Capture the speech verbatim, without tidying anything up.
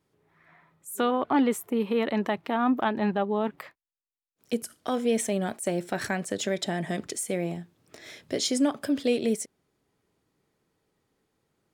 So only stay here in the camp and in the work. It's obviously not safe for Khansa to return home to Syria, but she's not completely